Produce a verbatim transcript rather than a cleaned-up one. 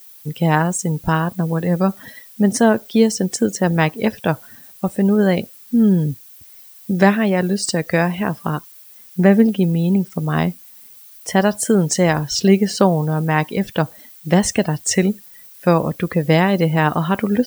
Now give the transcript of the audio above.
en kæreste, en partner, whatever, men så giver os en tid til at mærke efter, og finde ud af, hmm, hvad har jeg lyst til at gøre herfra? Hvad vil give mening for mig? Tag dig tiden til at slikke sorgen og mærke efter, hvad skal der til, for at du kan være i det her, og har du lyst